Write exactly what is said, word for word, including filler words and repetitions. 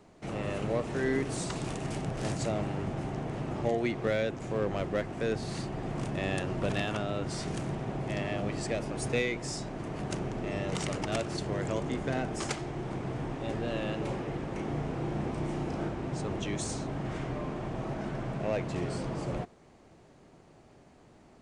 and more fruits and some whole wheat bread for my breakfast and bananas, and we just got some steaks and some nuts for healthy fats, and then some juice. I like juice. So.